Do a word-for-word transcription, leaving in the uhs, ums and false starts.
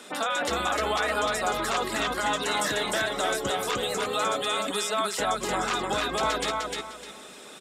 All the white house off cocaine, probably sitting back, thoughts went for me in the lobby. He was all talking, hot boy Bobby.